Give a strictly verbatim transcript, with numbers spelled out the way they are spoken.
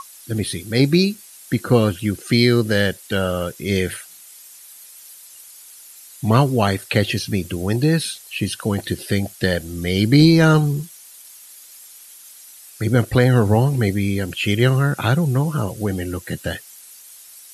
let me see, maybe because you feel that uh, if my wife catches me doing this, she's going to think that maybe um maybe I'm playing her wrong, maybe I'm cheating on her. I don't know how women look at that.